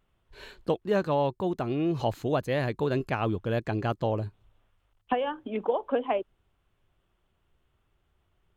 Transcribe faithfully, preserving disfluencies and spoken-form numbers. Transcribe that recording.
讀呢一個高等學府或者係高等教育嘅咧更加多咧？係啊，如果佢係